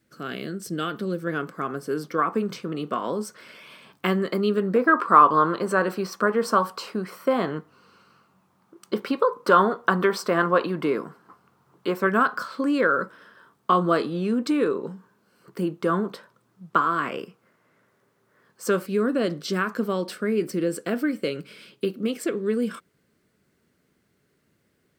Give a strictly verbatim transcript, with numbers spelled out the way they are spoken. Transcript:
clients, not delivering on promises, dropping too many balls. And an even bigger problem is that if you spread yourself too thin, if people don't understand what you do, if they're not clear on what you do, they don't buy. So if you're the jack of all trades who does everything, it makes it really hard